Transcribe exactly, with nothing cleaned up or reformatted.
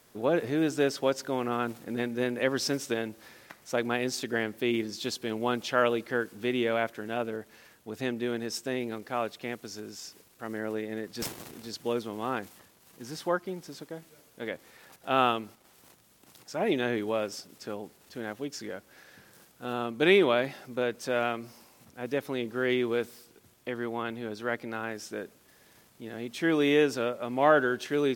what? Who is this? What's going on? And then, then ever since then, it's like my Instagram feed has just been one Charlie Kirk video after another with him doing his thing on college campuses primarily, and it just it just blows my mind. Is this working? Is this okay? Okay. Um, so I didn't even know who he was until two and a half weeks ago. Um, but anyway, but um, I definitely agree with everyone who has recognized that, you know, he truly is a, a martyr, truly